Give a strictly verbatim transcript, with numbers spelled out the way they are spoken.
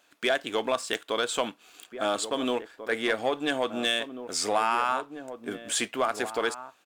piatich oblastiach, ktoré som spomenul, tak je hodne, hodne zlá situácia, v ktorej